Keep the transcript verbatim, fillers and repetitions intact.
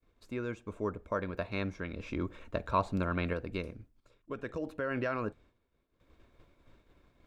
Steelers before departing with a hamstring issue that cost him the remainder of the game. With the Colts bearing down on the